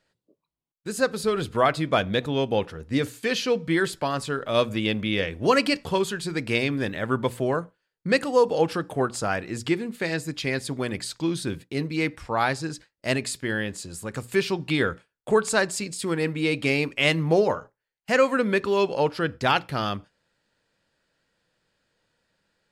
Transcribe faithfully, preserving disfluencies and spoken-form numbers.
This episode is brought to you by Michelob Ultra, the official beer sponsor of the N B A. Want to get closer to the game than ever before? Michelob Ultra Courtside is giving fans the chance to win exclusive N B A prizes and experiences like official gear, courtside seats to an N B A game, and more. Head over to Michelob Ultra dot com